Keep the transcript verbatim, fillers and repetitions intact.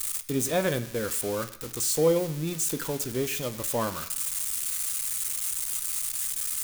It is evident, therefore, that the soil needs the cultivation of the farmer.